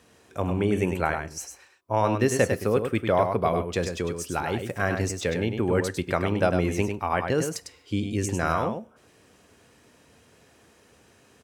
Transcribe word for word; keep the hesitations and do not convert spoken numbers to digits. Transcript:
amazing clients. On this episode, we talk about Jasjot's life and his journey towards becoming the amazing artist he is now.